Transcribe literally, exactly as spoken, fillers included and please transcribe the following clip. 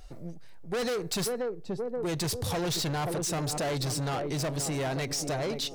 Whether just whether just we're just polished enough at some stage is not is obviously our next stage.